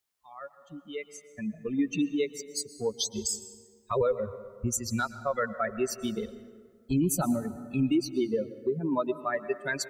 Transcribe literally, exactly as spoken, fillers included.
R G D X and W G D X supports this. However, this is not covered by this video. In summary, in this video, we have modified the transfer